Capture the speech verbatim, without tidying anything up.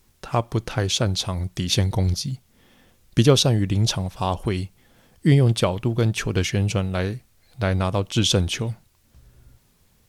他不太擅长底线攻击，比较善于临场发挥，运用角度跟球的旋转来来拿到制胜球。